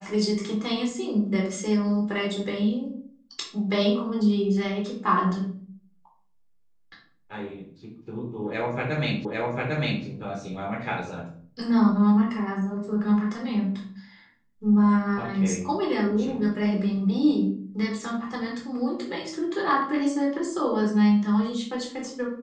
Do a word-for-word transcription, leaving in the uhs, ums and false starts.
Acredito que tenha sim. Deve ser um prédio bem, bem, como diz, é equipado. Aí, que tudo. É um apartamento, é um apartamento, então assim, não é uma casa. Não, não é uma casa, ela falou que é um apartamento. Ok, Mas como ele entendi. aluga para Airbnb, deve ser um apartamento muito bem estruturado para receber pessoas, né? Então a gente pode ficar despreocupado.